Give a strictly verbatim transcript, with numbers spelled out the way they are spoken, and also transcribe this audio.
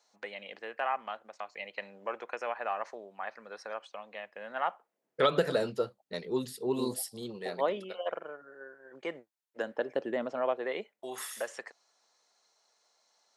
يعني ابتديت العب مع بس يعني كان برضو كذا واحد اعرفه معايا في المدرسه بيلعب شطرنج، يعني ابتدينا نلعب. الكلام ده كان امتى يعني؟ قول قول سنين يعني. صغير جدا، ثالثه ابتدائي مثلا، رابعه ابتدائي. اوف. بس ك...